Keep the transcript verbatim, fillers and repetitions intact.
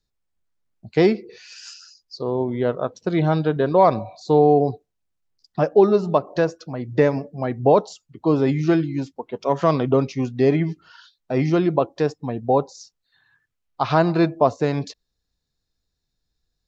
Okay, so we are at three hundred one. So I always backtest my dem my bots because I usually use Pocket Option. I don't use Deriv. I usually backtest my bots one hundred percent